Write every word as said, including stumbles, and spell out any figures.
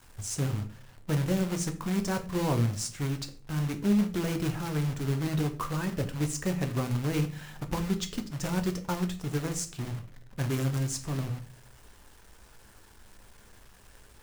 So, when there was a great uproar in the street, and the old lady hurrying to the window cried that Whisker had run away, upon which Kit darted out to the rescue, and the others followed.